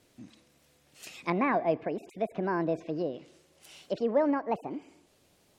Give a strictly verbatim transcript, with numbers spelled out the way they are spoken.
And now, O priest, this command is for you. If you will not listen,